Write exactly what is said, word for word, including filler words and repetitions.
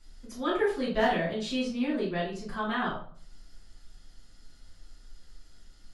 It's wonderfully better, and she's nearly ready to come out.